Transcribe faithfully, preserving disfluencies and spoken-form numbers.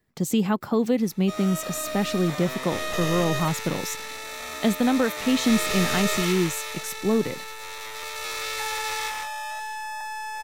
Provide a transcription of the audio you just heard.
to see how COVID has made things especially difficult for rural hospitals, as the number of patients in I C Us exploded.